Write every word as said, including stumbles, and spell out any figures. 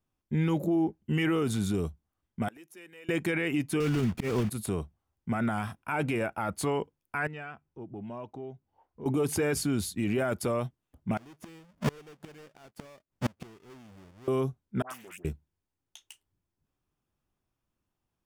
nnukwu mmiri ozuzo malite n'elekere itoolu nke ụtụtụ, mana a ga-atụ anya okpomọkụ ogo Celsius iri atọ malite n'elekere atọ nke ehihie ruo na mgbede.